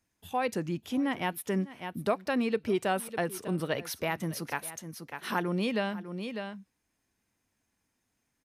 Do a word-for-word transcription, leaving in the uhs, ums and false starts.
Heute die Kinderärztin Doktor Nele Peters als unsere Expertin zu Gast. Hallo Nele. Hallo Nele.